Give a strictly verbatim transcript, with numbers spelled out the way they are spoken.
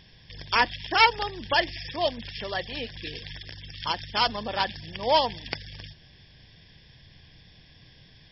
о самом большом человеке, о самом родном.